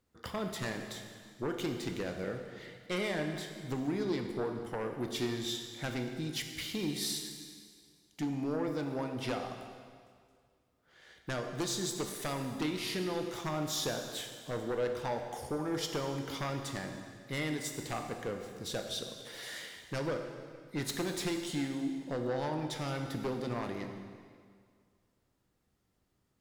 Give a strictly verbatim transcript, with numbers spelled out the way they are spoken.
content, working together, and the really important part, which is having each piece do more than one job. Now, this is the foundational concept of what I call cornerstone content, and it's the topic of this episode. Now look, it's going to take you a long time to build an audience.